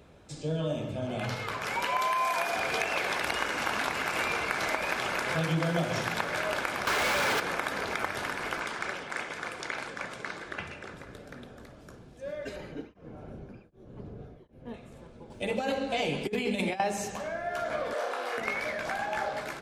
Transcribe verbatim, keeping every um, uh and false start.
Sterling coming up. Thank you very much. Anybody? Hey, good evening, guys.